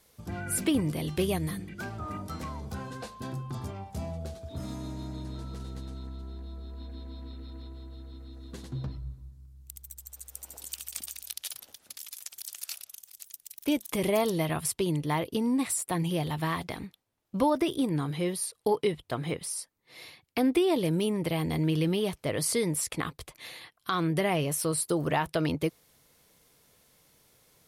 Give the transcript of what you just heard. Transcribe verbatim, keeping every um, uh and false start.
Spindelbenen. Det dräller av spindlar i nästan hela världen, både inomhus och utomhus. En del är mindre än en millimeter och syns knappt. Andra är så stora att de inte...